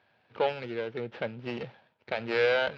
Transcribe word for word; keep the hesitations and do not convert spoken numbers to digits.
公里的这个成绩，感觉